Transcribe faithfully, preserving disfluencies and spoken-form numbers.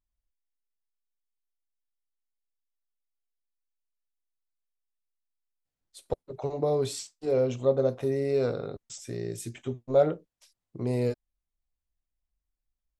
Sport de combat aussi, euh, je regarde à la télé, euh, c'est, c'est plutôt pas mal. Mais